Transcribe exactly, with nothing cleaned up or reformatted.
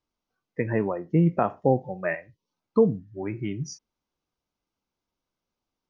定係維基百科個名都唔會顯示